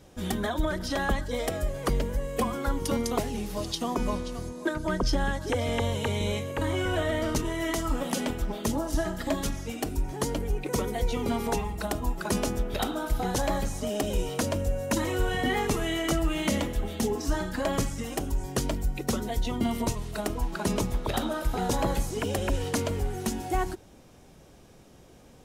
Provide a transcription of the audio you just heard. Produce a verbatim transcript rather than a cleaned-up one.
Na mwachaje, ona mtoto alivyochombo. Na mwachaje, punguza kasi, kipanda juu unavoruka ruka kama farasi. Punguza kasi, kipanda juu unavoruka ruka kama farasi.